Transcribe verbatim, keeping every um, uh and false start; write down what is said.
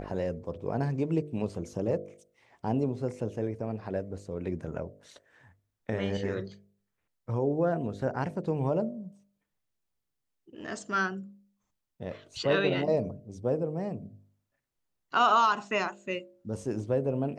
حلقات برضو. انا هجيب لك مسلسلات. عندي مسلسل سالك ثمان حلقات، بس اقول لك ده الاول. ماشي، آه قولي. هو مسلسل، عارفه توم هولاند؟ اسمع عنه. آه مش قوي سبايدر يعني. مان، سبايدر مان. اه اه، عارفاه عارفاه. بس سبايدر مان